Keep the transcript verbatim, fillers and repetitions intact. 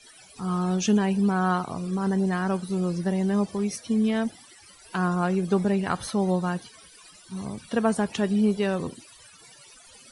Žena ich má, má na ne nárok z verejného poistenia a je dobre ich absolvovať. Treba začať hneď